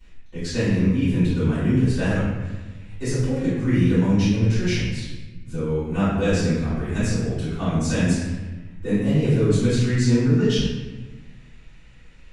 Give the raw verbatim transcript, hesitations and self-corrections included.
extending even to the minutest atom, is a point agreed among geometricians, though not less incomprehensible to common sense than any of those mysteries in religion.